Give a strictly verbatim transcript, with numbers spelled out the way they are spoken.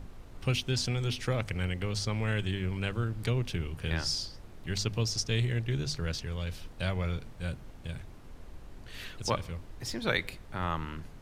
push this into this truck, and then it goes somewhere that you'll never go to because yeah. you're supposed to stay here and do this the rest of your life. That was that. Yeah. That's well, how I feel. It seems like um,